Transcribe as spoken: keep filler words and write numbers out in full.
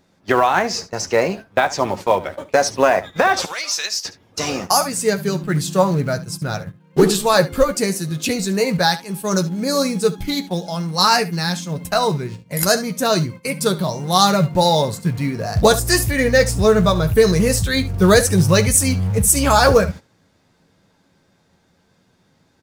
Your eyes? That's gay? That's homophobic. That's black. That's racist. Damn. Obviously, I feel pretty strongly about this matter, which is why I protested to change the name back in front of millions of people on live national television. And let me tell you, it took a lot of balls to do that. Watch this video next to learn about my family history, the Redskins legacy, and see how I went